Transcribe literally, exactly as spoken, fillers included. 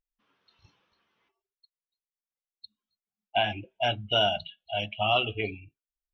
And at that I told him